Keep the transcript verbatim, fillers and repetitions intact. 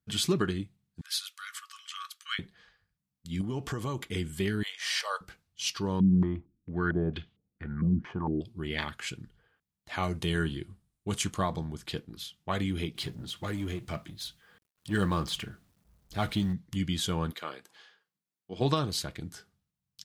religious liberty, and this is Bradford Littlejohn's point, you will provoke a very sharp, strongly worded, emotional reaction. How dare you? What's your problem with kittens? Why do you hate kittens? Why do you hate puppies? You're a monster. How can you be so unkind? Well, hold on a second.